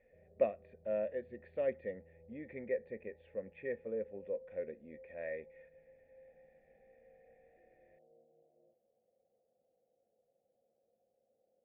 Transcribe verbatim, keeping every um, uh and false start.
But uh, it's exciting. You can get tickets from cheerful earful dot co dot U K.